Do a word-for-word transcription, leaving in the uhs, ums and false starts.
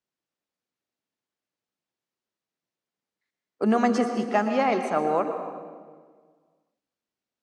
No manches, ¿y cambia el sabor?